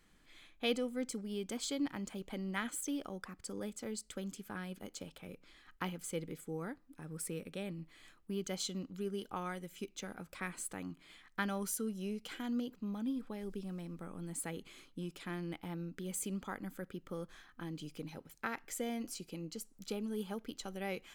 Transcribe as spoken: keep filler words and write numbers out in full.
Head over to We Edition and type in nasty, all capital letters, twenty-five at checkout. I have said it before, I will say it again. We Edition really are the future of casting. And also you can make money while being a member on the site. You can um, be a scene partner for people, and you can help with accents. You can just generally help each other out.